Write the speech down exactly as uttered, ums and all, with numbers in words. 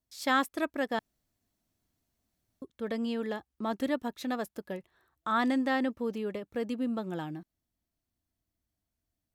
ശാസ്ത്രപ്രകാരം തുടങ്ങിയുള്ള മധുരഭക്ഷണവസ്തുക്കൾ ആനന്ദാനുഭൂതിയുടെ പ്രതിബിംബങ്ങളാണ്.